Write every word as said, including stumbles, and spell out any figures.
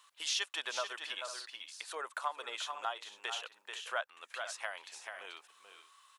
He shifted another, shifted piece, another piece, a sort of combination, sort of combination knight and bishop, knight and bishop to threaten the piece Harrington had moved.